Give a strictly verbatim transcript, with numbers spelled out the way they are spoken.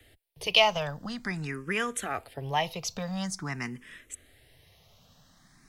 Together, we bring you real talk from life-experienced women.